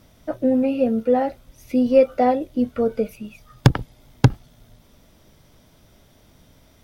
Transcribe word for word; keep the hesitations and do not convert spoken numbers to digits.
Un ejemplar sigue tal hipótesis.